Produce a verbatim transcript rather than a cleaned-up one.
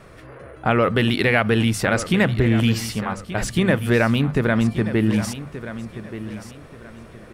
Allora, belli raga, bellissima. La skin è bellissima. La skin è veramente, veramente bellissima.